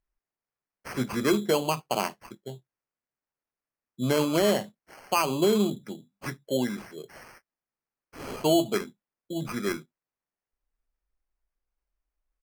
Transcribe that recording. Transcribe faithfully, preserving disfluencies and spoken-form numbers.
que direito é uma prática, não é falando de coisas sobre o direito,